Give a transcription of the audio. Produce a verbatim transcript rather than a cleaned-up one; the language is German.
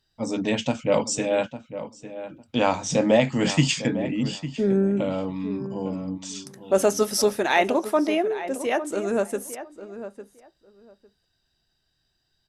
Also in der Staffel ja auch sehr, ja, sehr merkwürdig, finde ich. Mhm. Ähm, und, Was hast du für, so für einen Eindruck von dem bis jetzt? Also, du hast jetzt